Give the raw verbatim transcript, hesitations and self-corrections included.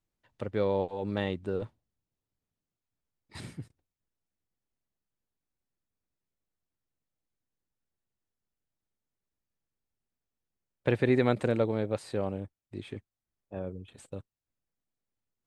proprio homemade. Preferite mantenerla come passione, dici? Eh, vabbè, ci sta.